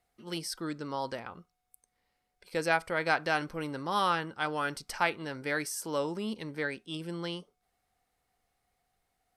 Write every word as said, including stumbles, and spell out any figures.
screwed them all down. Because after I got done putting them on, I wanted to tighten them very slowly and very evenly.